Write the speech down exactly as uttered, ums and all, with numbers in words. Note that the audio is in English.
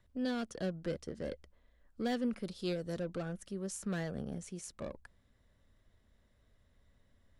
Not a bit of it. Levin could hear that Oblonsky was smiling as he spoke.